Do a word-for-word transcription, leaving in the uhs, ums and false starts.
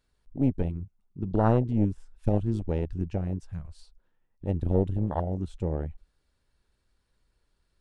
Weeping, the blind youth felt his way to the giant's house, and told him all the story.